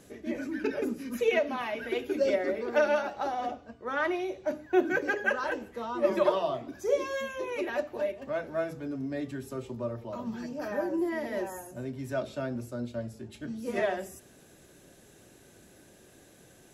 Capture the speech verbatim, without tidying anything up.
T M I. Thank you, Gary. Uh, uh, Ronnie. Ronnie's gone. He's gone. Dang, not quick. Ron, Ronnie's been the major social butterfly. Oh my yes, goodness. Yes. I think he's outshined the Sunshine Stitchers. Yes. yes.